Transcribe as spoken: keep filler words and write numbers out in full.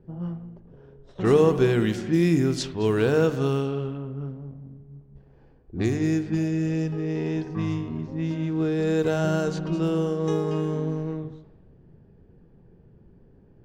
Strawberry fields forever. Living is easy with eyes closed.